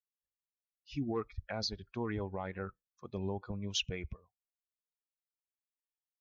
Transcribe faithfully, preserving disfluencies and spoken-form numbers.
He worked as editorial writer for the local newspaper.